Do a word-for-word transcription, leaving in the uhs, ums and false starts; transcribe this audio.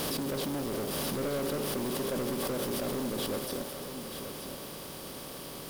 Ezintasuna gero, gero dator politikara bikoa herritarren desbertzea.